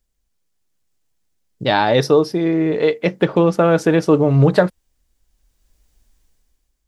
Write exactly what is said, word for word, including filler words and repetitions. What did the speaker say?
Ya, eso sí, e- este juego sabe hacer eso con mucha